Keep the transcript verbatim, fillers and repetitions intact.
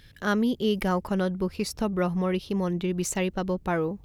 আমি এই গাঁওখনত বশিষ্ঠ ব্ৰহ্মঋষি মন্দিৰ বিচাৰি পাব পাৰোঁ